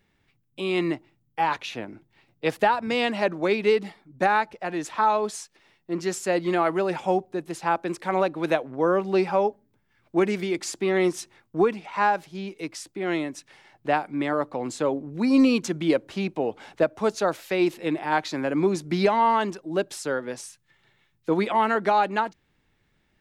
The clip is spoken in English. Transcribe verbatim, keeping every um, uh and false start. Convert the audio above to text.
in action. If that man had waited back at his house and just said, you know, I really hope that this happens, kind of like with that worldly hope, would he experience, would have he experienced that miracle? And so we need to be a people that puts our faith in action, that it moves beyond lip service, that we honor God not